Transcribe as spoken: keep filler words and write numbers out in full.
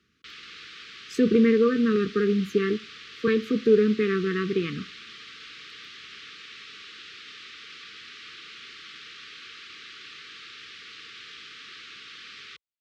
Su primer gobernador provincial fue el futuro emperador Adriano.